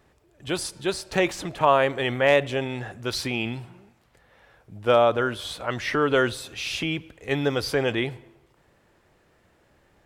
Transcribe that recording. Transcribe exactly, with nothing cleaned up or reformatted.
Just, just take some time and imagine the scene. The, there's, I'm sure there's sheep in the vicinity.